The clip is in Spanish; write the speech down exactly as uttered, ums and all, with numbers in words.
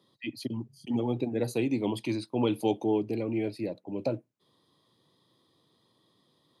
Sí, sí, sí me hago entender hasta ahí, digamos que ese es como el foco de la universidad como tal.